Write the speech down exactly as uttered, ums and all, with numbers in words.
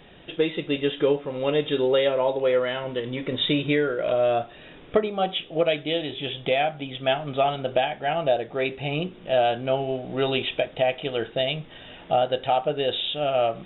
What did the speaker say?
Basically just go from one edge of the layout all the way around, and you can see here uh, pretty much what I did is just dab these mountains on in the background out of gray paint. Uh, no really spectacular thing. Uh, the top of this uh,